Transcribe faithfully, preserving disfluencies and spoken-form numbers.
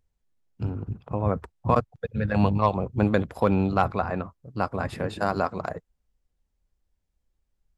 อืมเพราะว่าแบบเพราะเป็นเป็นเมืองนอกมันมันเป็นคนหลากหลายเนาะหลากหลายเชื้อชาติหลากหลาย